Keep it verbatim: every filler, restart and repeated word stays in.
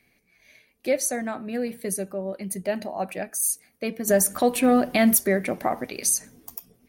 Gifts are not merely physical, incidental objects; they possess cultural and spiritual properties.